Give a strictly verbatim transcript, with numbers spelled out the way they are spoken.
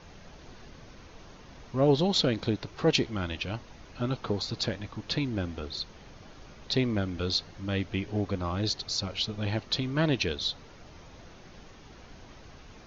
Roles also include the project manager and of course the technical team members. Team members may be organised such that they have team managers.